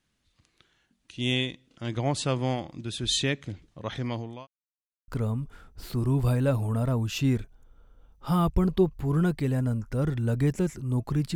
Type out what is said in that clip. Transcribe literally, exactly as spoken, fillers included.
qui est un grand savant de ce siècle, rahimahullah. क्रम सुरू व्हायला होणारा उशीर हा आपण तो पूर्ण केल्यानंतर लगेचच नोकरीची